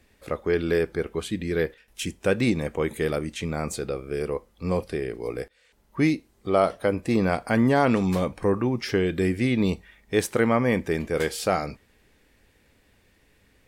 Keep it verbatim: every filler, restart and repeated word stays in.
fra quelle per così dire cittadine, poiché la vicinanza è davvero notevole. Qui la cantina Agnanum produce dei vini estremamente interessanti.